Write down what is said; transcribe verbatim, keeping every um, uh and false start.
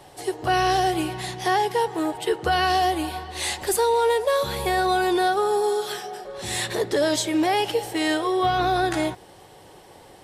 Your body, like I moved your body, cause I wanna know, yeah, I wanna know. Does she make you feel wanted?